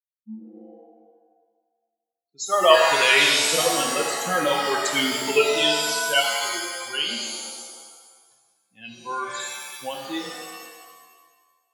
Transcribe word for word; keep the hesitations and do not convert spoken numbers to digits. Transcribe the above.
To start off today's sermon, let's turn over to Philippians chapter three and verse twenty.